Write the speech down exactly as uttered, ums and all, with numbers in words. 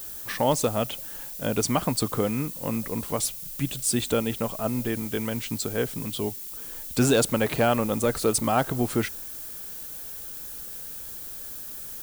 Chance hat, äh, das machen zu können und, und was bietet sich da nicht noch an, den, den Menschen zu helfen und so. Das ist erstmal der Kern und dann sagst du als Marke, wofür